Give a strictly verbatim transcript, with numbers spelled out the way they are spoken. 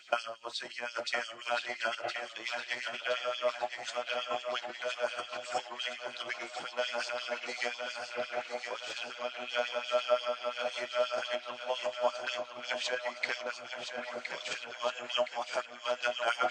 شريك له وأشهد أن محمدا